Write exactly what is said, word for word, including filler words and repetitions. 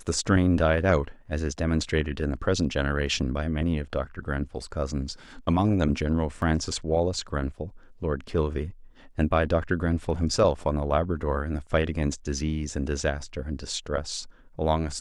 The strain died out, as is demonstrated in the present generation by many of Doctor Grenfell's cousins, among them General Francis Wallace Grenfell, Lord Kilvey, and by Doctor Grenfell himself on the Labrador in the fight against disease and disaster and distress along a